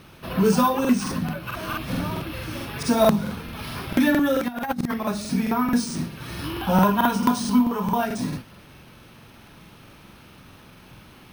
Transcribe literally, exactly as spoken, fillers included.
was always, so we didn't really get out here much, to be honest. Uh, not as much as we would have liked.